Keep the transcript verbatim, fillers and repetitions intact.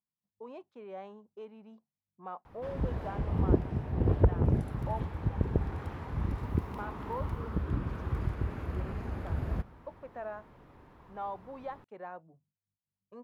onye kere anyị eriri ma o nweghị anụmanụ na ọ bụ ya, ma mgbe oge o kwetara na ọ bụ ya kere agbụ,